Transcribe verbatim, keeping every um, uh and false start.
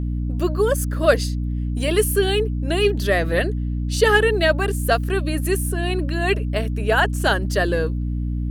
بہٕ گوس خوش ییٚلہ سٲنۍ نٔوۍ ڈرایورن شہرٕ نیبر سفرٕ وز سٲنۍ گٲڑۍ احتیاط سان چلٲو۔